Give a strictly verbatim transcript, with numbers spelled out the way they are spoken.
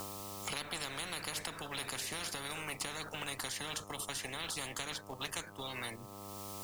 Ràpidament aquesta publicació esdevé un mitjà de comunicació dels professionals i encara es publica actualment.